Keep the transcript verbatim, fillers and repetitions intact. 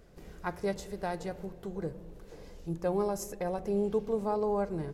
a criatividade e a cultura. Então ela, ela tem um duplo valor, né?